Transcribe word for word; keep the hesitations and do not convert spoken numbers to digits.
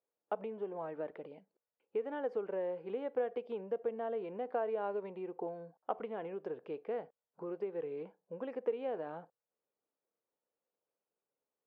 அப்படின்னு சொல்லுவான் ஆழ்வார்க்கடியான். எதனால சொல்ற? இளைய பிராட்டிக்கு இந்த பெண்ணால என்ன காரியம் ஆக வேண்டியிருக்கும் அப்படின்னு அனிருத்தர் கேட்க, குருதேவரே உங்களுக்கு தெரியாதா?